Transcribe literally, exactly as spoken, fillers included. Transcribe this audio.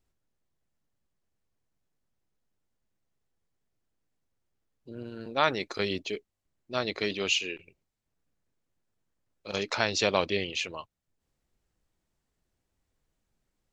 嗯，那你可以就，那你可以就是呃看一些老电影是吗？